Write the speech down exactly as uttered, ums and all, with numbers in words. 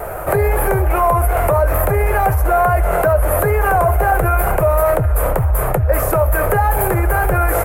Sie sind groß, weil es niederschlägt, das ist Liebe auf der Rückbank. Ich hoffe, wir werden nie